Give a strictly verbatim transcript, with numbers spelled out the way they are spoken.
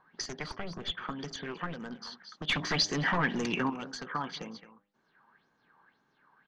are distinguished from literary elements which exist inherently in works of writing.